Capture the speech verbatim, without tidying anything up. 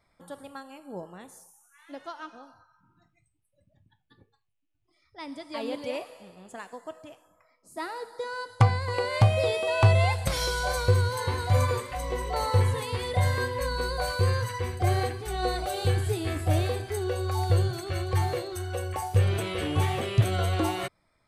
Cut lima ribu Mas. Lho kok aku oh. Lanjut ya. Ayo Dek, heeh, selak kukut Dek. Satu pagi toreku